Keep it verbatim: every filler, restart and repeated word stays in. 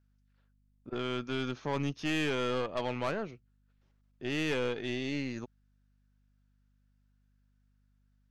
de, de, de forniquer euh, avant le mariage. Et, euh, et donc,